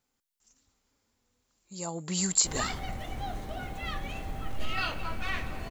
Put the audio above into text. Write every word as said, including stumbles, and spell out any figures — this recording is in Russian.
я убью тебя